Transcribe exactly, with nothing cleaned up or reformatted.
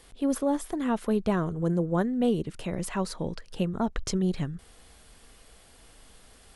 He was less than halfway down when the one maid of Kara's household came up to meet him.